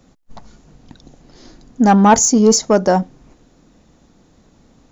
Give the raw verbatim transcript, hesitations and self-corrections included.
на марсе есть вода